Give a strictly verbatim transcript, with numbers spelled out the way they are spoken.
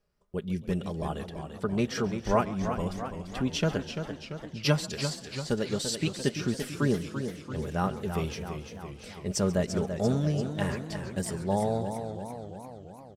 what you've been allotted, for nature brought you both to each other. Justice, so that you'll speak the truth freely and without evasion, and so that you'll only act as the law